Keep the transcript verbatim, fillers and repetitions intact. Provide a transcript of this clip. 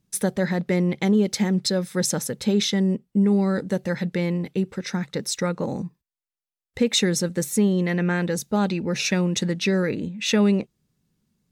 that there had been any attempt of resuscitation, nor that there had been a protracted struggle. Pictures of the scene and Amanda's body were shown to the jury, showing